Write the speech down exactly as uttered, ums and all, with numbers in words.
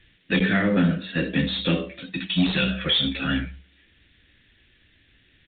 The caravans had been stopped at Giza for some time.